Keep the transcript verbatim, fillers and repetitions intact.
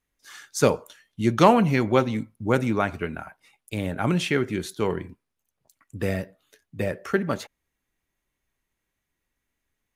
So you're going here whether you whether you like it or not. And I'm going to share with you a story that that pretty much